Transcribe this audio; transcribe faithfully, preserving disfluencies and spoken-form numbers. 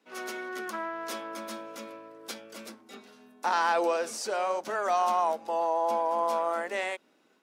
I was sober all morning.